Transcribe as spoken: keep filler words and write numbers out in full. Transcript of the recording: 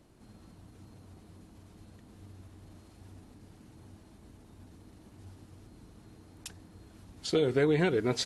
So there we had it. That's